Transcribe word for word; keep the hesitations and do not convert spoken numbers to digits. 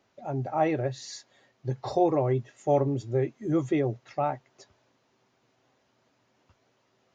and iris, the choroid forms the uveal tract.